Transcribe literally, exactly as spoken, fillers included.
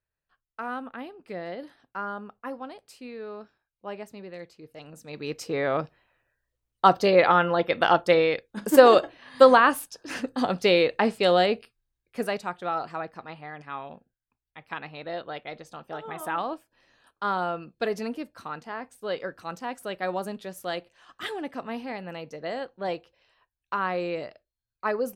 Um, I am good. Um, I wanted to, well, I guess maybe there are two things maybe to update on, like the update. So the last update, I feel like, because I talked about how I cut my hair and how I kind of hate it. Like, I just don't feel like oh. myself. Um, but I didn't give context, like, or context. Like, I wasn't just like, I want to cut my hair and then I did it. Like, I, I was